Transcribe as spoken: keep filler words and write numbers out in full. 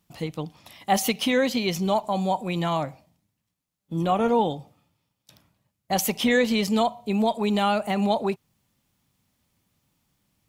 people. Our security is not on what we know. Not at all. Our security is not in what we know and what we